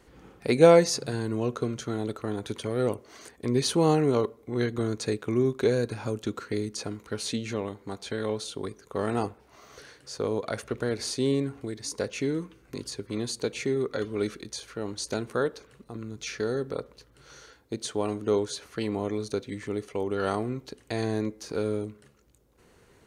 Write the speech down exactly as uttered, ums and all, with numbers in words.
Hey guys, and welcome to another Corona tutorial. In this one we're, we're going to take a look at how to create some procedural materials with Corona. So I've prepared a scene with a statue. It's a Venus statue. I believe it's from Stanford. I'm not sure, but it's one of those free models that usually float around. And uh,